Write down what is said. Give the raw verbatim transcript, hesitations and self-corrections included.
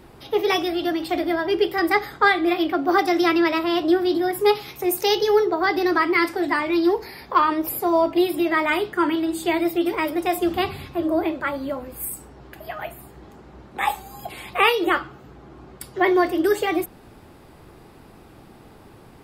If you like this video, make sure to give a big thumbs up. और मेरा intro बहुत जल्दी आने वाला है न्यू वीडियोस में, so stay tuned. बहुत दिनों बाद मैं आज कुछ डाल रही हूँ, um, so please give a like, comment and share this video as much as you can and go and buy yours. Yours. Bye. And yeah, one more thing, do share this.